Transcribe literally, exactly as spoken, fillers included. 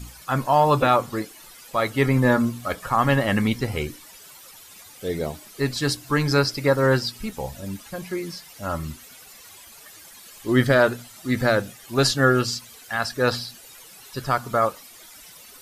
I'm all about bring, by giving them a common enemy to hate. There you go. It just brings us together as people and countries. Um, we've had we've had listeners ask us to talk about